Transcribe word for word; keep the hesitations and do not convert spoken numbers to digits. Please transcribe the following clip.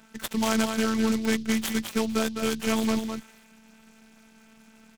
To my honor, one big beach, we killed that uh, gentleman.